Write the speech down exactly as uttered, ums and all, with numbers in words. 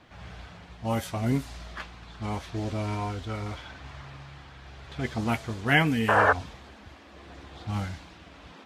iPhone, so I thought I'd uh, take a lap around the area. So